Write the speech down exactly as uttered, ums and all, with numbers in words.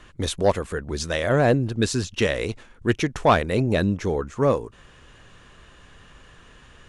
Miss Waterford was there, and Missus J, Richard Twining, and George Road.